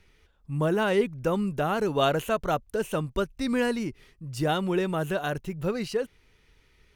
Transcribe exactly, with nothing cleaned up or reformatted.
मला एक दमदार वारसाप्राप्त संपत्ती मिळाली ज्यामुळे माझं आर्थिक भविष्य